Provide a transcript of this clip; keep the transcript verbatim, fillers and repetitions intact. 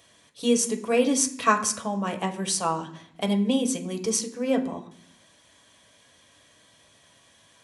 He is the greatest coxcomb I ever saw, and amazingly disagreeable.